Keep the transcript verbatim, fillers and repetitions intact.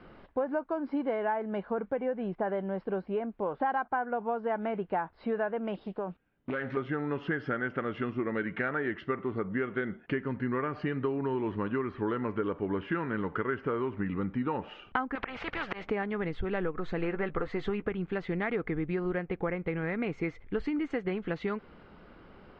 pues lo considera el mejor periodista de nuestros tiempos. Sara Pablo, Voz de América, Ciudad de México. La inflación no cesa en esta nación suramericana y expertos advierten que continuará siendo uno de los mayores problemas de la población en lo que resta de dos mil veintidós. Aunque a principios de este año Venezuela logró salir del proceso hiperinflacionario que vivió durante cuarenta y nueve meses, los índices de inflación